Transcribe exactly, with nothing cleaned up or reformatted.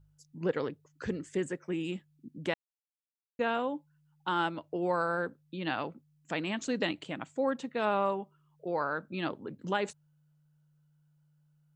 literally couldn't physically get to go, um, or, you know, financially they can't afford to go, or, you know, life